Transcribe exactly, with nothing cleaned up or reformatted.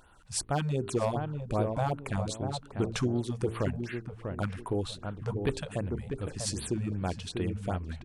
The Spaniards are, by bad counsels, the tools of the French, and of course, the bitter enemy of His Sicilian Majesty and family.